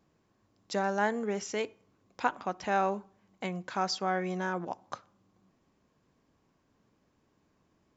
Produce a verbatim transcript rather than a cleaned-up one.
Jalan Resak, Park Hotel and Casuarina Walk